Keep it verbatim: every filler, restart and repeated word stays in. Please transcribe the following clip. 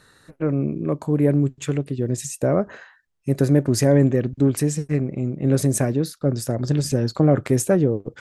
pero no cubrían mucho lo que yo necesitaba. Entonces me puse a vender dulces en, en, en los ensayos, cuando estábamos en los ensayos con la orquesta, yo